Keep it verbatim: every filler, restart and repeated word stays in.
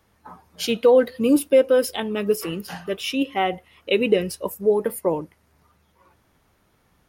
She told newspapers and magazines that she had evidence of voter fraud.